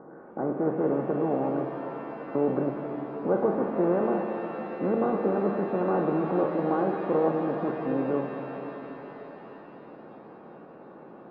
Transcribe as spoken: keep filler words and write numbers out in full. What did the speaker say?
a interferência do homem sobre o ecossistema e mantendo o sistema agrícola o mais próximo possível